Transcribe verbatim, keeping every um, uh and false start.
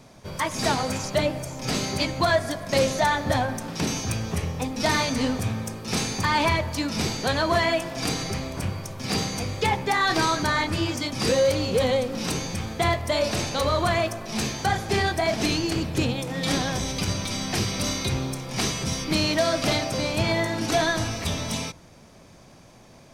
I saw his face, it was a face I loved, and I knew I had to run away and get down on my knees and pray that they go away, but still they begin. Needles and pins.